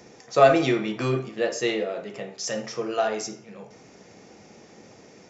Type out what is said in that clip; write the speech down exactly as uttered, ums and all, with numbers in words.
so I mean it will be good if let's say uh they can centralize it you know